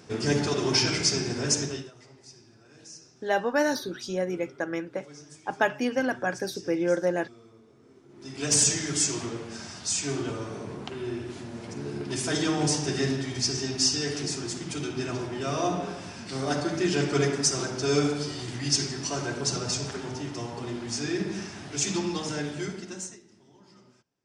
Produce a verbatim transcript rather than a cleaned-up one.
La bóveda surgía directamente a partir de la parte superior de la des glaçures sur, le, sur le, les, les faïences italiennes du, du seizième siècle et sur les sculptures de Della Robbia. Euh, à côté, j'ai un collègue conservateur qui, lui, s'occupera de la conservation préventive dans, dans les musées. Je suis donc dans un lieu qui est assez